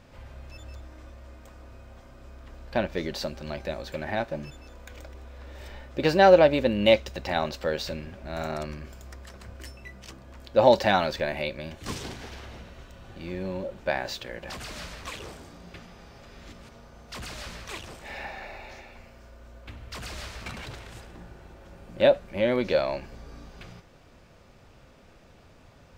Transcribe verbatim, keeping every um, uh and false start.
Kind of figured something like that was going to happen. Because now that I've even nicked the townsperson, um, the whole town is going to hate me. You bastard. Yep, here we go.